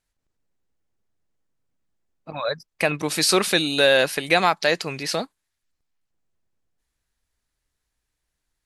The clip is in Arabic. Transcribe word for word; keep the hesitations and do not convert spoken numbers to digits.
هو كان بروفيسور في ال- في الجامعة بتاعتهم دي، صح؟